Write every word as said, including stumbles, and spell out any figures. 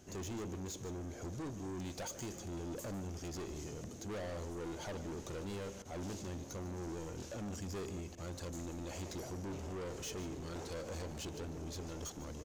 استراتيجية بالنسبة للحدود ولتحقيق الأمن الغذائي. بالطبيعة هو الحرب الأوكرانية علمتنا لكونه الأمن الغذائي معناتها من ناحية الحدود هو شيء معناتها أهم جدا ويلزمنا نخدموا عليه.